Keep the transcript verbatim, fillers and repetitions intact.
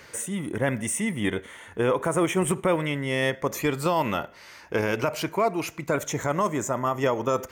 Remdesivir okazały się zupełnie niepotwierdzone. Dla przykładu szpital w Ciechanowie zamawiał